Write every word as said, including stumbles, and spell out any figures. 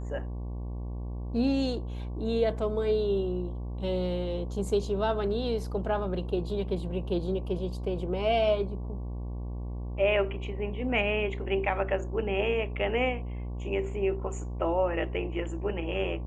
E, e a tua mãe é, te incentivava nisso? Comprava brinquedinho, aqueles brinquedinhos que a gente tem de médico? É, o kitzinho de médico, brincava com as bonecas, né? Tinha assim o consultório, atendia as bonecas.